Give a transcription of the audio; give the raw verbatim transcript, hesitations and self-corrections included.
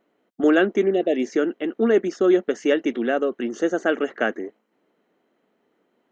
Mulan tiene una aparición en un episodio especial titulado "Princesas al rescate".